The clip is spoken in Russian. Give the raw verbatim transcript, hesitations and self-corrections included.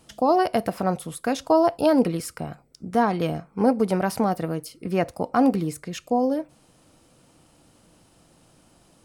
Школы – это французская школа и английская. Далее мы будем рассматривать ветку английской школы.